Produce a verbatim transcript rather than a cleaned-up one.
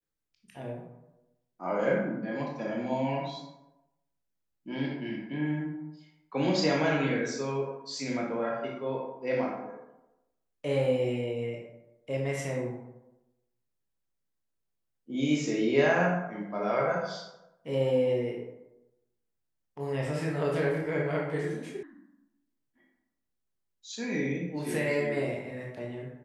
A ver. A ver, vemos, tenemos... mm, mm, mm. ¿Cómo se llama el universo cinematográfico de Marvel? Eh, M C U. Y sería, en palabras, Eh, Universo cinematográfico de Marvel. sí, sí, sí. U C M en español.